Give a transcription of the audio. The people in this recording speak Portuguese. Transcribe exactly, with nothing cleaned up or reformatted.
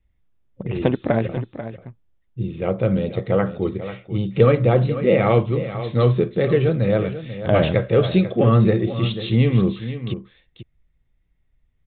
Uma questão de prática, de prática. Exatamente, aquela coisa. E tem uma idade ideal, viu? Senão você perde a janela. Eu acho que até os cinco anos, esse estímulo que